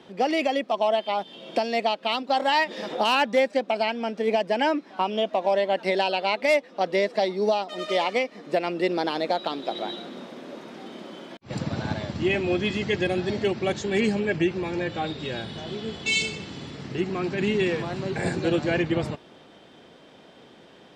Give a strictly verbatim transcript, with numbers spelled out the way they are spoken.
गली गली पकौड़े का तलने का काम कर रहा है। आज देश के प्रधानमंत्री का जन्म हमने पकौड़े का ठेला लगा के और देश का युवा उनके आगे जन्मदिन मनाने का काम कर रहा है। ये मोदी जी के जन्मदिन के उपलक्ष्य में ही हमने भीख मांगने का काम किया है। भीख मांगकर ही बेरोजगारी दिवस